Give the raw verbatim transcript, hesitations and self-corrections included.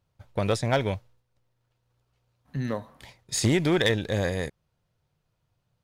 cuando hacen algo. No. Sí, dude, el, eh,